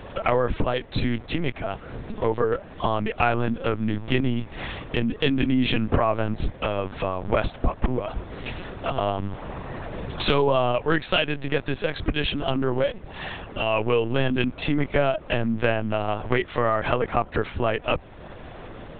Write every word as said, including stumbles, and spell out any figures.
our flight to Timika over on the island of New Guinea in the Indonesian province of uh, West Papua. Um, so uh, we're excited to get this expedition underway. Uh, we'll land in Timika and then uh, wait for our helicopter flight up